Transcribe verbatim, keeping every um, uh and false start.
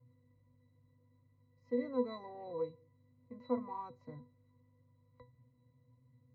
Сиреноголовый. Информация.